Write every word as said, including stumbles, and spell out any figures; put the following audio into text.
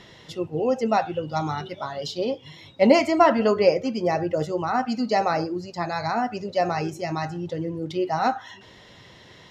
ချို့ကိုကျင်းပပြုလုပ်သွားမှာဖြစ်ပါတယ်ရှင်။ယနေ့ကျင်းပပြုလုပ်တဲ့အသိပညာပေးတော်ရှိုးမှာပြည်သူ့ကျန်းမာရေးဦးစီးဌာနကပြည်သူ့ကျန်းမာရေးဆရာမကြီးဒေါ်ညိုညိုထေးက